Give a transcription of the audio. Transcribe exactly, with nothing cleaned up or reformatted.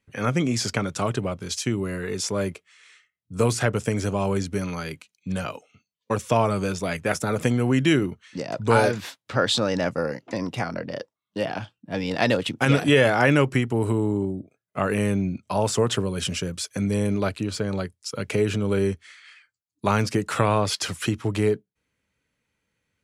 And I think Issa's kind of talked about this too, where it's like those type of things have always been like, no, or thought of as like, that's not a thing that we do. Yeah, but I've personally never encountered it. Yeah. I mean, I know what you mean. Yeah. yeah, I know people who are in all sorts of relationships. And then like you're saying, like occasionally lines get crossed or people get